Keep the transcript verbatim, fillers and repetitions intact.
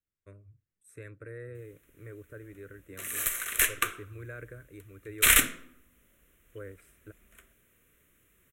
Siempre me gusta dividir el tiempo, porque si es muy larga y es muy tediosa, pues